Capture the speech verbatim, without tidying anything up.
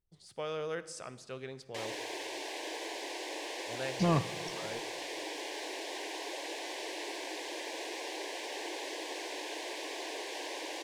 Spoiler alerts, I'm still getting spoiled. And I oh. right?